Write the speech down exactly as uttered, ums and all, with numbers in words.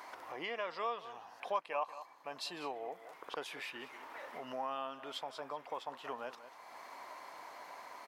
Vous voyez la jauge, trois quarts, vingt-six euros, ça suffit, au moins deux cent cinquante à trois cents kilomètres.